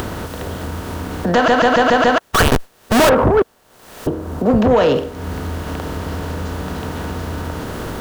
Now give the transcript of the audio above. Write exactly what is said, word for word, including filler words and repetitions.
Давай, давай, давай, давай. Мой хуй в убой.